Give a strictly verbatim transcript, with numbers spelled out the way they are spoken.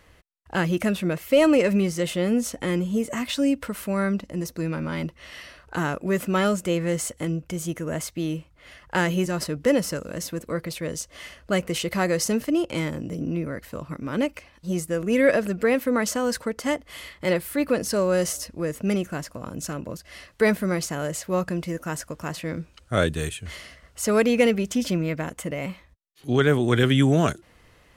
Uh, he comes from a family of musicians, and he's actually performed, and this blew my mind, uh, with Miles Davis and Dizzy Gillespie. Uh, he's also been a soloist with orchestras like the Chicago Symphony and the New York Philharmonic. He's the leader of the Branford Marsalis Quartet and a frequent soloist with many classical ensembles. Branford Marsalis, welcome to the Classical Classroom. Hi, Daisha. So what are you going to be teaching me about today? Whatever, whatever you want.